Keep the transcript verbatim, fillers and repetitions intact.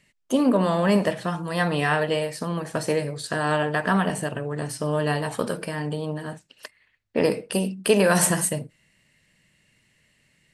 Tienen como una interfaz muy amigable, son muy fáciles de usar, la cámara se regula sola, las fotos quedan lindas. ¿Qué, qué, qué le vas a hacer?